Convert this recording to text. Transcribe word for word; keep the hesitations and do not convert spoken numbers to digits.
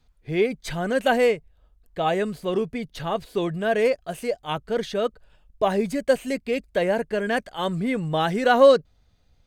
हे छानच आहे! कायमस्वरूपी छाप सोडणारे असे आकर्षक, पाहिजे तसले केक तयार करण्यात आम्ही माहीर आहोत.